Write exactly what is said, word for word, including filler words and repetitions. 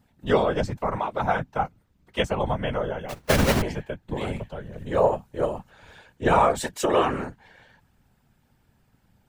Joo, ja sitten varmaan vähän, että kesälomamenoja ja terveelliset, että tulee niin. jotain. Joo, joo. Ja sitten sulla on